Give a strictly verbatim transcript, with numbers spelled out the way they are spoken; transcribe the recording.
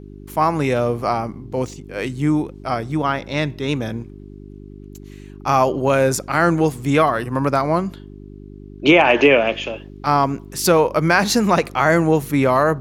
fondly of um, both uh, U, uh, U I and Damon uh, was Iron Wolf V R. You remember that one? Yeah, I do, actually. Um, so imagine like Iron Wolf V R,